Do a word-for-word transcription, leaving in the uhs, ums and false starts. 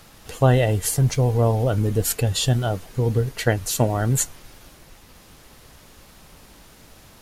play a central role in the discussion of Hilbert transforms.